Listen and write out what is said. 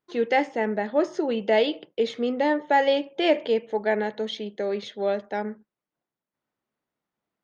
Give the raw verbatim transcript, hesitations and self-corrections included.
Jut eszembe, hosszú ideig, és mindenfelé térképfoganatosító is voltam.